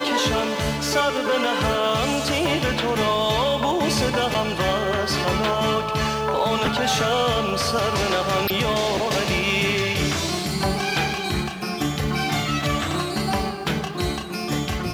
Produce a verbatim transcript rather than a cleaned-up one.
کشم سر بنهم تیر تو را بوسه دهم وز هلاک پا نکشم سر بنهم یا علی